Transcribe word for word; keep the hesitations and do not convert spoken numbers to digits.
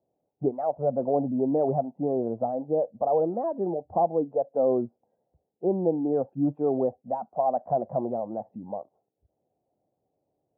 the announcement that they're going to be in there. We haven't seen any of the designs yet, but I would imagine we'll probably get those in the near future with that product kind of coming out in the next few months.